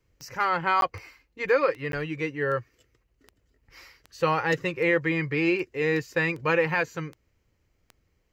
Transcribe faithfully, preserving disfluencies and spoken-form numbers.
It's kind of how you do it. You know, you get your... So I think Airbnb is saying, but it has some